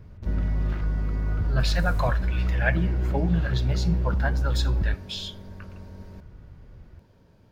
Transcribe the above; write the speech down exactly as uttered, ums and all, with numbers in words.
La seva cort literària fou una de les més importants del seu temps.